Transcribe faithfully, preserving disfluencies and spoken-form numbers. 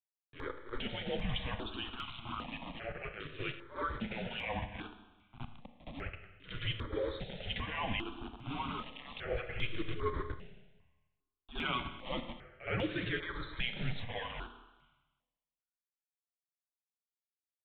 I don't think any of the secrets are.